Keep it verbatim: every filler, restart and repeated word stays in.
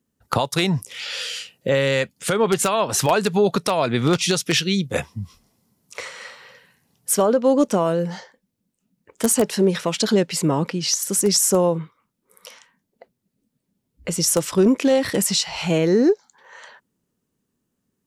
Katrin, äh, fangen wir jetzt an. Das Waldenburger Tal, wie würdest du das beschreiben? Das Waldenburger Tal, das hat für mich fast ein bisschen etwas Magisches. Das ist so, es ist so freundlich, es ist hell.